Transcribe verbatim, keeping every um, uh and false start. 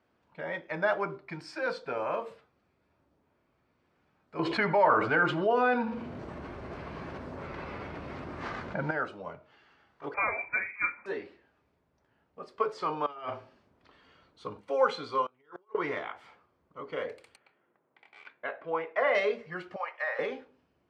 Okay, and that would consist of those two bars. There's one, and there's one. Okay, let's see. Let's put some uh, some forces on here. What do we have? Okay, at point A, here's point A.